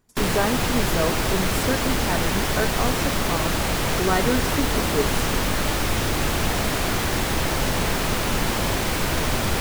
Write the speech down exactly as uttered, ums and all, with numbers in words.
designed to result in certain patterns are also called glider sequences.